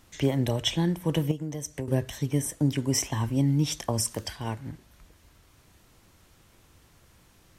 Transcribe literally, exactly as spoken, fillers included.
Das Spiel in Deutschland wurde wegen des Bürgerkrieges in Jugoslawien nicht ausgetragen.